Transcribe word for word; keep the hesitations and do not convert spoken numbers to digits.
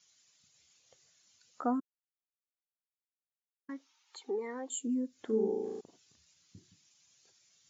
Как мяч ютуб.